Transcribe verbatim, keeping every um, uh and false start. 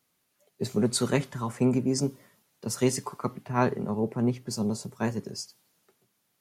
Es wurde zu Recht darauf hingewiesen, dass Risikokapital in Europa nicht besonders verbreitet ist.